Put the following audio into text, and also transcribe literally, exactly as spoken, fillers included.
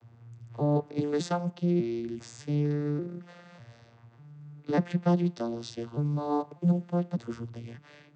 Oh, il me semble qu'il filme la plupart du temps, c'est vraiment, non pas, pas toujours d'ailleurs.